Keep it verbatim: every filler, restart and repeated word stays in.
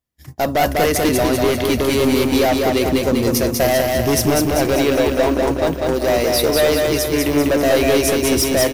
अब बात करें इसकी लॉन्च डेट की, तो ये मे भी आपको देखने को मिल सकता है दिस मंथ अगर ये लॉकडाउन ओपन हो जाए। सो गाइस इस वीडियो में बताई गई सभी